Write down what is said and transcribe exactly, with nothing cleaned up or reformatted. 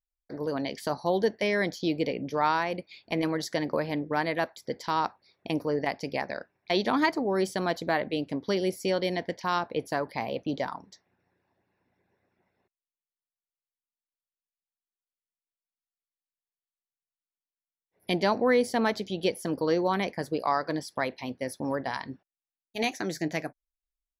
gluing it. So hold it there until you get it dried, and then we're just going to go ahead and run it up to the top and glue that together. Now you don't have to worry so much about it being completely sealed in at the top. It's okay if you don't. And don't worry so much if you get some glue on it, because we are going to spray paint this when we're done. Okay, next I'm just going to take a